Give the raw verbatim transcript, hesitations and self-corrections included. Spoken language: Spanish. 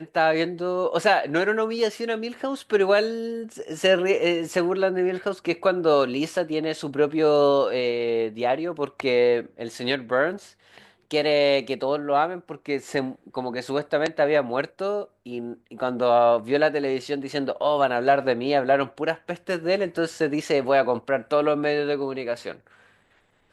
estaba viendo, o sea, no era una humillación a Milhouse, pero igual se, se ríe- eh, se burlan de Milhouse, que es cuando Lisa tiene su propio eh, diario, porque el señor Burns quiere que todos lo amen, porque se, como que supuestamente había muerto, y, y cuando vio la televisión diciendo, oh, van a hablar de mí, hablaron puras pestes de él, entonces dice, voy a comprar todos los medios de comunicación.